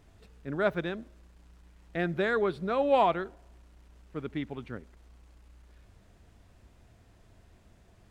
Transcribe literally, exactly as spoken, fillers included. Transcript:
in Rephidim, and there was no water for the people to drink.